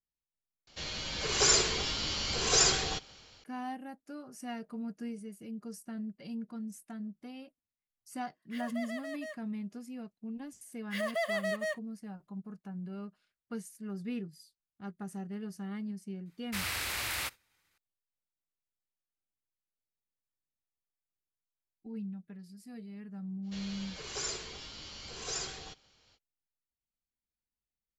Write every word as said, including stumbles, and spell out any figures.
Cada rato, o sea, como tú dices, en constante, en constante, o sea, los mismos medicamentos y vacunas se van adecuando a cómo se va comportando, pues, los virus al pasar de los años y del tiempo. Uy, no, pero eso se oye de verdad muy,